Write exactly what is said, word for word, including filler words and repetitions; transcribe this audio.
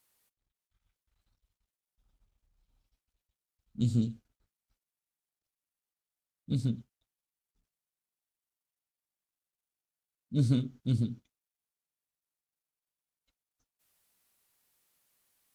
Hı hı. Hı hı. Hı hı. Hı hı.